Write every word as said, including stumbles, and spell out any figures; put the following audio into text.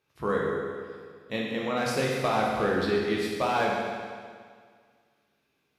prayer. And, and when I say five prayers, it, it's five